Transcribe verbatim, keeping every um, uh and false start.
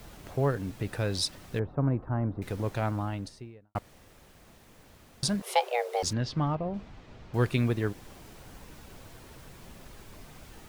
important because there's so many times you could look online, see an opportunity doesn't fit your business model, working with your